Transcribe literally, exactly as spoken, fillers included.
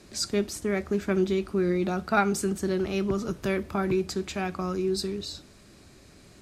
scripts directly from jQuery dot com since it enables a third party to track all users.